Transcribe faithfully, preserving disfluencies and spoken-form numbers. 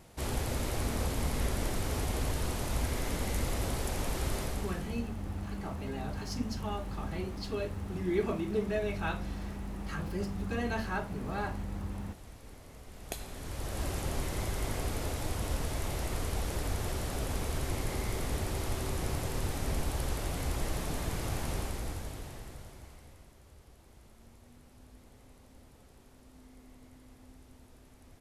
ควรให้ถ้ากลับไปแล้วถ้าชื่นชอบขอให้ช่วยรีวิวผมนิดนึงได้ไหมครับทาง Facebook ก็ได้นะครับหรือว่า